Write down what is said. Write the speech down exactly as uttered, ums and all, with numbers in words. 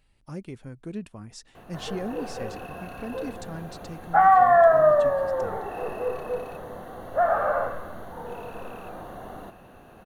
I gave her good advice, and she only says it will be plenty of time to take on the count when the Duke is dead.